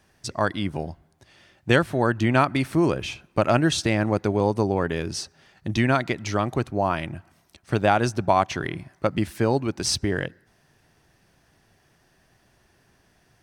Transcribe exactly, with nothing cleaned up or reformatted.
are evil. Therefore, do not be foolish, but understand what the will of the Lord is, and do not get drunk with wine, for that is debauchery, but be filled with the Spirit.